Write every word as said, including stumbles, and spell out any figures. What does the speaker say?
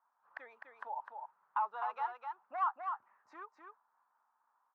three, three, four, four. I'll do it again. again. One, one, two, two.